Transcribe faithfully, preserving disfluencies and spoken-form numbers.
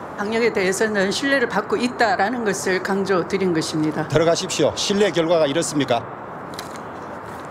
방역에 대해서는 신뢰를 받고 있다라는 것을 강조드린 것입니다. 들어가십시오. 신뢰 결과가 이렇습니까?